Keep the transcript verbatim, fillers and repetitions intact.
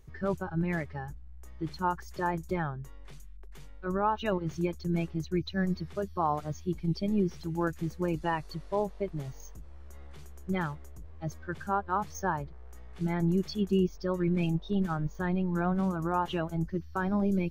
Copa America, the talks died down. Araujo is yet to make his return to football as he continues to work his way back to full fitness. Now, as per caught offside, Man United still remain keen on signing Ronald Araujo and could finally make